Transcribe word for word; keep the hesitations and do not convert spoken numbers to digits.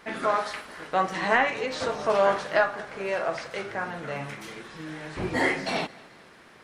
God, want Hij is zo groot elke keer als ik aan Hem denk.